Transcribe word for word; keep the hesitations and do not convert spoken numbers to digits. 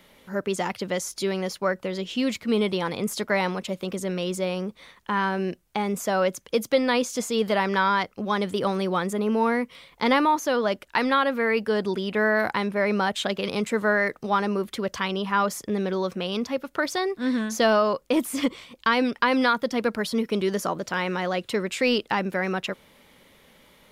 herpes activists doing this work. There's a huge community on Instagram, which I think is amazing. Um, and so it's it's been nice to see that I'm not one of the only ones anymore. And I'm also like, I'm not a very good leader. I'm very much like an introvert, want to move to a tiny house in the middle of Maine type of person. Mm-hmm. So it's I'm I'm not the type of person who can do this all the time. I like to retreat. I'm very much a